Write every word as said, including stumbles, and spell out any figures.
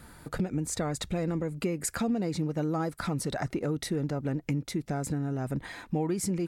Commitment stars to play a number of gigs, culminating with a live concert at the O two in Dublin in two thousand eleven. More recently,